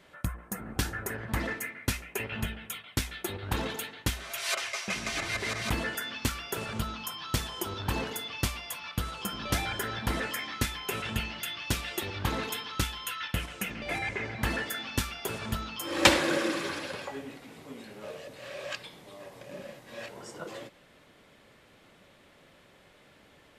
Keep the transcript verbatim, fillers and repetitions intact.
스타트.